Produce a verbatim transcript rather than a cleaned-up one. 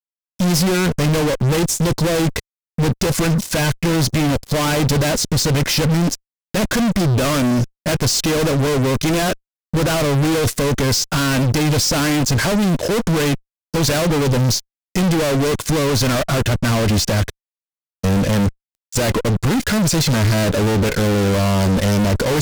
easier. They know what rates look like with different factors being applied to that specific shipment. That couldn't be done at the scale that we're working at without a real focus on data science and how we incorporate those algorithms into our workflows and our, our technology stack. And, and Zach, a brief conversation I had a little bit earlier on, and like always